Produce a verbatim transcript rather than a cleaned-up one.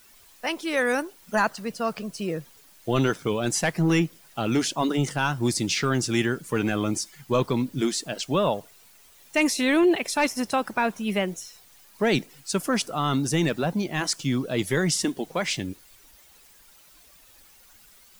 Thank you, Jeroen. Glad to be talking to you. Wonderful. And secondly, uh, Loes Andringa, who is the insurance leader for the Netherlands. Welcome, Loes, as well. Thanks, Jeroen. Excited to talk about the event. Great. So first, um, Zeynep, let me ask you a very simple question.